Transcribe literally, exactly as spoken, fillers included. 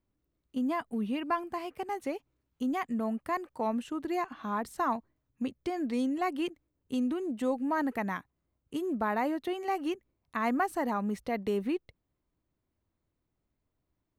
ᱤᱧᱟᱹᱜ ᱩᱭᱦᱟᱹᱨ ᱵᱟᱝ ᱛᱟᱦᱮᱸ ᱠᱟᱱᱟ ᱡᱮ ᱤᱧᱟᱹᱜ ᱱᱚᱝᱠᱟᱱ ᱠᱚᱢ ᱥᱩᱫ ᱨᱮᱭᱟᱜ ᱦᱟᱨ ᱥᱟᱶ ᱢᱤᱫᱴᱟᱝ ᱨᱤᱱ ᱞᱟᱹᱜᱤᱫ ᱤᱧᱫᱩᱧ ᱡᱳᱜᱢᱟᱱ ᱟᱠᱟᱱᱟ ᱾ ᱤᱧ ᱵᱟᱰᱟᱭ ᱚᱪᱚᱭᱤᱧ ᱞᱟᱹᱜᱤᱫ ᱟᱭᱢᱟ ᱥᱟᱨᱦᱟᱣ, ᱢᱤᱥᱴᱟᱨ ᱰᱮᱵᱷᱤᱰ ᱾